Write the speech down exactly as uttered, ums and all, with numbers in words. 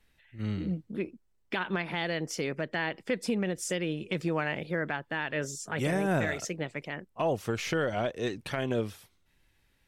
mm. got my head into. But that fifteen minute city, if you want to hear about that, is I yeah. think very significant. Oh, for sure. I, it kind of